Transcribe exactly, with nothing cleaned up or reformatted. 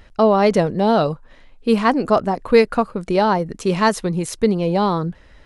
Oh, I don't know. He hadn't got that queer cock of the eye that he has when he's spinning a yarn.